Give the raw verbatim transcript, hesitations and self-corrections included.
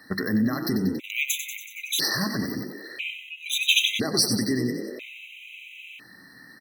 and not getting what's happening. That was the beginning.